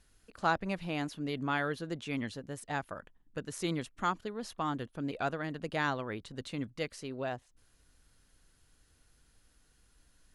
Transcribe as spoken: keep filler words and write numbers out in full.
Clapping of hands from the admirers of the juniors at this effort, but the seniors promptly responded from the other end of the gallery to the tune of Dixie with